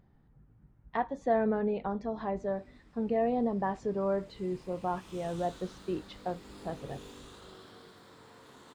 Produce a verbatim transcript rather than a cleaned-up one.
At the ceremony, Antal Heizer, Hungarian ambassador to Slovakia, read the speech of the president.